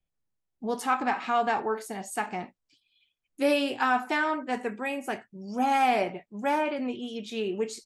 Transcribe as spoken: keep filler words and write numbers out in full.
We'll talk about how that works in a second. They uh, found that the brain's like red, red in the E E G, which